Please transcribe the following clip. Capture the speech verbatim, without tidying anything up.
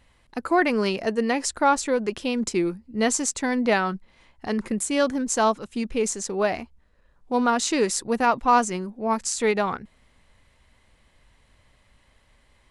Accordingly, at the next crossroad they came to, Nessus turned down and concealed himself a few paces away, while Malchus, without pausing, walked straight on.